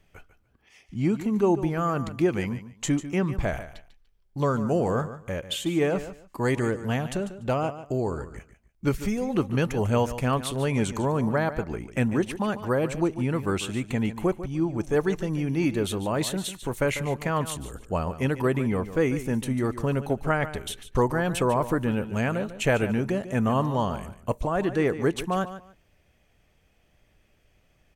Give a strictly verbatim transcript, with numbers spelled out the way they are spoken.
You can go beyond giving to impact. Learn more at c f greater atlanta dot org. The field of mental health counseling is growing rapidly, and Richmont Graduate University can equip you with everything you need as a licensed professional counselor while integrating your faith into your clinical practice. Programs are offered in Atlanta, Chattanooga, and online. Apply today at Richmont.